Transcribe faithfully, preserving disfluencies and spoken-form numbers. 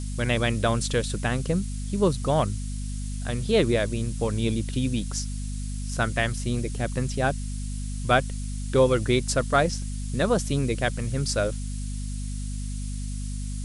When I went downstairs to thank him, he was gone. And here we have been for nearly three weeks, sometimes seeing the captain's yacht, but, to our great surprise, never seeing the captain himself.